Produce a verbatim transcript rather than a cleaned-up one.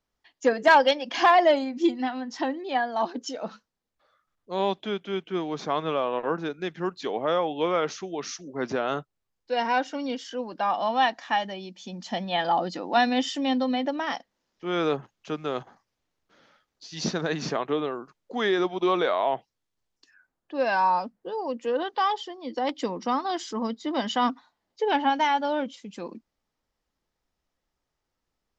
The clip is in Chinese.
酒窖给你开了一瓶他们陈年老酒。哦，对对对，我想起来了，而且那瓶酒还要额外收我十五块钱。对，还要收你十五刀，额外开的一瓶陈年老酒，外面市面都没得卖。对的，真的。现在一想，真的是贵的不得了。对啊，所以我觉得当时你在酒庄的时候，基本上基本上大家都是去酒。